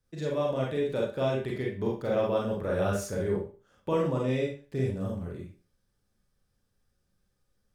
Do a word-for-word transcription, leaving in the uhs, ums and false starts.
જવા માટે તત્કાલ ticket book કરાવવાનો પ્રયાસ કર્યો પણ મને તે ન મળી.